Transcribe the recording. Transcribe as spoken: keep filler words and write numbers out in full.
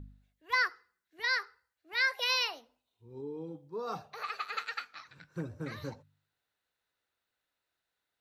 Rock, rock, Rocky. Oba.